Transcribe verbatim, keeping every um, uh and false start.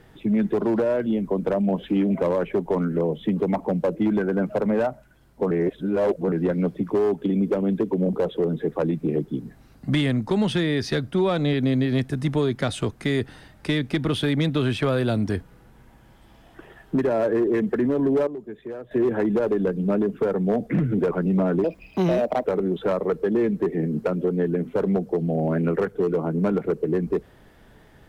Crecimiento rural y encontramos sí un caballo con los síntomas compatibles de la enfermedad, con el, con el diagnóstico clínicamente como un caso de encefalitis equina. Bien, ¿cómo se, se actúan en, en, en este tipo de casos? ¿Qué, qué, qué procedimiento se lleva adelante? Mira, eh, en primer lugar lo que se hace es aislar el animal enfermo de los animales, uh-huh. tratar de usar repelentes, en, tanto en el enfermo como en el resto de los animales repelentes